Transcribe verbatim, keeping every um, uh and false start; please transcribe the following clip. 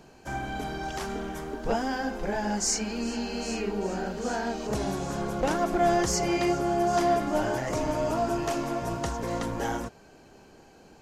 Попроси у облаков, попроси у облаков.